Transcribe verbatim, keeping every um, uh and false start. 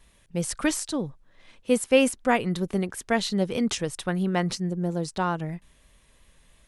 "Miss Cristel." His face brightened with an expression of interest when he mentioned the miller's daughter.